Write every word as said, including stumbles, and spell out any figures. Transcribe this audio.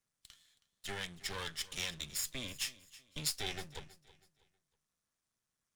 During George Gandy's speech, he stated the